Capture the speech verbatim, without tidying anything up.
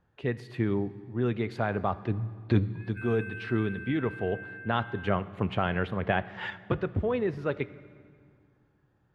kids to really get excited about the, the, the good, the true, and the beautiful, not the junk from China or something like that. But the point is, is like a